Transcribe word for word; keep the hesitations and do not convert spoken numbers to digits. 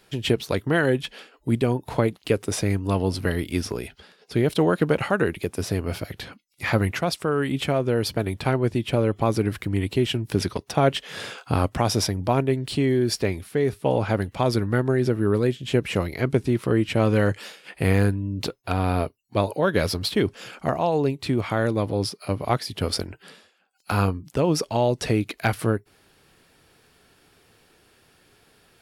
relationships like marriage, we don't quite get the same levels very easily. So you have to work a bit harder to get the same effect. Having trust for each other, spending time with each other, positive communication, physical touch, uh, processing bonding cues, staying faithful, having positive memories of your relationship, showing empathy for each other, and, uh, well, orgasms too, are all linked to higher levels of oxytocin. Um, those all take effort.